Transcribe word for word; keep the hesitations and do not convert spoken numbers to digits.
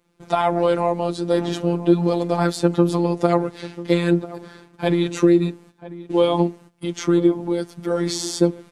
thyroid hormones and they just won't do well and they'll have symptoms of low thyroid. And how do you treat it? Well, you treat it with very simple